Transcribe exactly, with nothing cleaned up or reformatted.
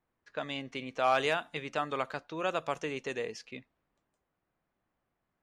in Italia, evitando la cattura da parte dei tedeschi.